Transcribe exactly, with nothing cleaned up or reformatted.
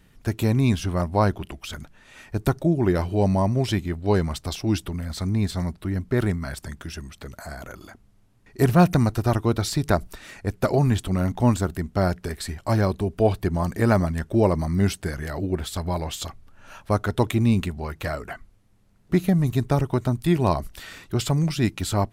tekee niin syvän vaikutuksen, että kuulija huomaa musiikin voimasta suistuneensa niin sanottujen perimmäisten kysymysten äärelle. En välttämättä tarkoita sitä, että onnistuneen konsertin päätteeksi ajautuu pohtimaan elämän ja kuoleman mysteeriä uudessa valossa, vaikka toki niinkin voi käydä. Pikemminkin tarkoitan tilaa, jossa musiikki saa